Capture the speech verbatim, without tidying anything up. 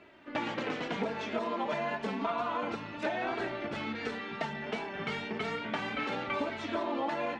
What you gonna wear tomorrow? Tell me. What you gonna wear